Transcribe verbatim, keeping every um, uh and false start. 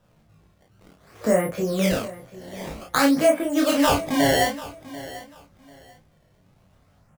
Thirty minutes. I'm guessing you would like more.